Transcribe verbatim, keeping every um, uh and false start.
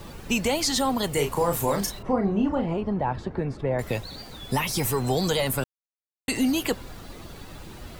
die deze zomer het decor vormt voor nieuwe hedendaagse kunstwerken. Laat je verwonderen en ver... de unieke